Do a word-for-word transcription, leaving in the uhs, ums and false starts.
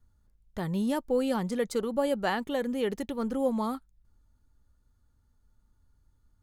தனியா போய் அஞ்சு லட்சம் ரூபாய பேங்க்ல இருந்து எடுத்துட்டு வந்துருவோமா?